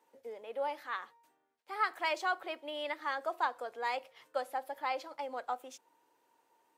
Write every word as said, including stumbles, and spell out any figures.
อื่นๆได้ด้วยค่ะถ้าหากใครชอบคลิปนี้นะคะก็ฝากกดไลค์กด ซับสไครบ์ ช่อง ไอ โหมด Official